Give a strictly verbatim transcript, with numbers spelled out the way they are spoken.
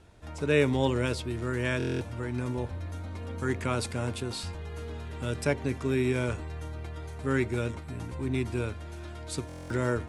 Today a molder has to be very agile, very nimble, very cost conscious, uh, technically uh, very good. We need to support our